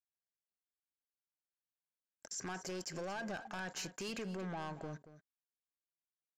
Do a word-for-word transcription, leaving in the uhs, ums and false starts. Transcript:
Смотреть Влада а четыре бумагу.